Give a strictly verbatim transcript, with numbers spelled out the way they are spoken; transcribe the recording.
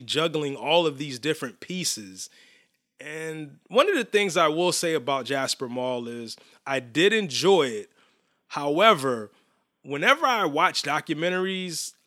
juggling all of these different pieces. And one of the things I will say about Jasper Mall is I did enjoy it. However, whenever I watch documentaries,